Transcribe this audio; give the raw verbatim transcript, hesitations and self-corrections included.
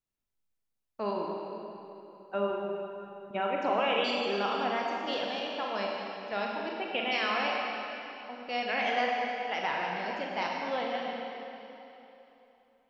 Ừ. Ừ, nhớ cái số này đi chứ lỡ mà ra trắc nghiệm ấy xong rồi trời ơi, không biết tích cái nào ấy. Ok, nó lại ra lại bảo là nhớ trên tám mươi á.